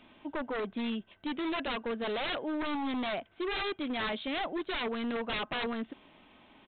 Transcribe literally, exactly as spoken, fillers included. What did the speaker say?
ကိုကိုကြီးပြည်သူ့လွှတ်တော်ကိုယ်စားလှယ်ဦးဝင်းမြင့်နဲ့စီးပွားရေးပညာရှင်ဦးကျော်ဝင်းတို့ကပါဝင်